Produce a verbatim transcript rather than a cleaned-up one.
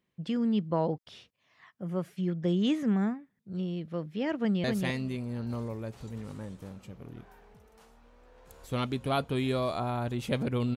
Дюни болки. В юдаизма и в вярвания... Sending non l'ho letto minimamente, non c'è per dire. Sono abituato io a ricevere un